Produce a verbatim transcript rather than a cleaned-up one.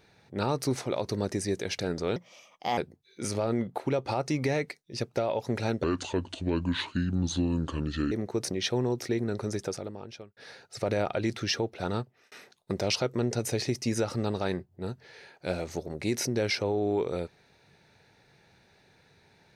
nahezu vollautomatisiert erstellen soll. Äh. Es war ein cooler Party-Gag. Ich habe da auch einen kleinen Beitrag drüber geschrieben, so den kann ich ja eben kurz in die Shownotes legen, dann können sich das alle mal anschauen. Das war der Ali-to-Show-Planner. Und da schreibt man tatsächlich die Sachen dann rein. Ne? Äh, worum geht's in der Show? Äh,